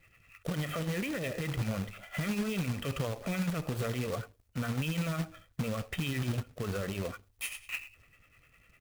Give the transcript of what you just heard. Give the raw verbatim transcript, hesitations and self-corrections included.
Kwenye familia ya Edmund, Henry ni mtoto wa kwanza kuzaliwa na Mina ni wa pili kuzaliwa.